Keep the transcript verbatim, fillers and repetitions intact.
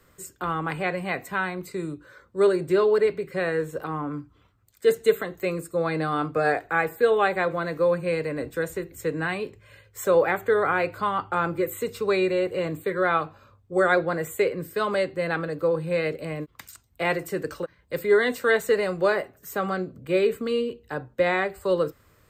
Um, I hadn't had time to really deal with it because um, just different things going on. But I feel like I want to go ahead and address it tonight. So after I con um, get situated and figure out where I want to sit and film it, then I'm going to go ahead and add it to the clip. If you're interested in what someone gave me, a bag full of